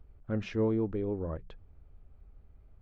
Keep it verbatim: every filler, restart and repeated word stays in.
I'm sure you'll be all right.